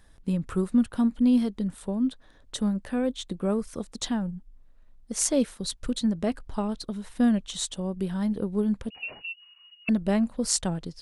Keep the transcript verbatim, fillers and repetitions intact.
The improvement company had been formed to encourage the growth of the town. A safe was put in the back part of a furniture store behind a wooden partition, and a bank was started.